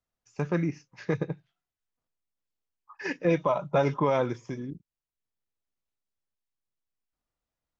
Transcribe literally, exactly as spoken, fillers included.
Sé feliz. Epa, tal cual, sí.